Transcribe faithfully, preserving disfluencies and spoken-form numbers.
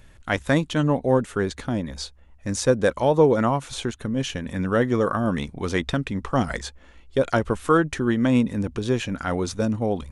I thanked General Ord for his kindness, and said that although an officer's commission in the regular army was a tempting prize, yet I preferred to remain in the position I was then holding.